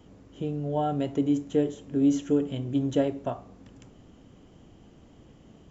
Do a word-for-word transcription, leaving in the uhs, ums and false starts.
Hinghwa Methodist Church Lewis Road and Binjai Park